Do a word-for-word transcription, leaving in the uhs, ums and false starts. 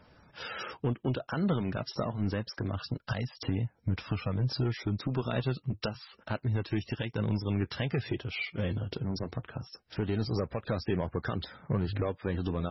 Und unter anderem gab es da auch einen selbstgemachten Eistee mit frischer Minze, schön zubereitet. Und das hat mich natürlich direkt an unseren Getränkefetisch erinnert in unserem Podcast. Für den ist unser Podcast eben auch bekannt. Und ich glaube, wenn ich darüber